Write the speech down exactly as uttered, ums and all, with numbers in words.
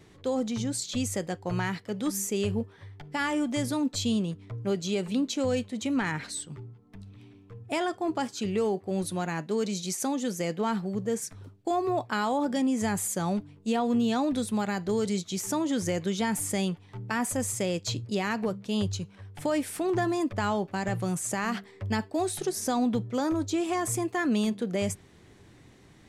promotor de justiça da comarca do Cerro, Caio Desontini, no dia vinte e oito de março. Ela compartilhou com os moradores de São José do Arrudas como a organização e a união dos moradores de São José do Jacém, Passa Sete e Água Quente foi fundamental para avançar na construção do plano de reassentamento desta